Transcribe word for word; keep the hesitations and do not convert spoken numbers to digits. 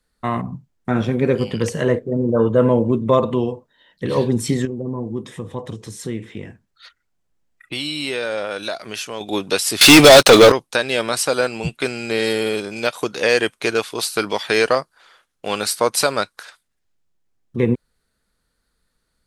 اه، عشان كده كنت بسألك يعني لو ده موجود برضو، الاوبن سيزون ده موجود في فترة الصيف يعني. في آه، لا مش موجود، بس في بقى تجارب تانية، مثلا ممكن آه، ناخد قارب كده في وسط البحيرة ونصطاد سمك. جميل.